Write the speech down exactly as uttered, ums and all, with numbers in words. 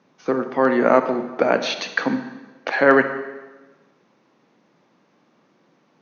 third-party Apple badge to compare it